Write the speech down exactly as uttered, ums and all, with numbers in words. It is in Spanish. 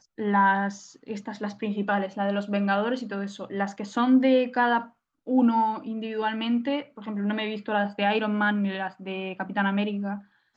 las, estas las principales, la de los Vengadores y todo eso. Las que son de cada uno individualmente, por ejemplo, no me he visto las de Iron Man ni las de Capitán América,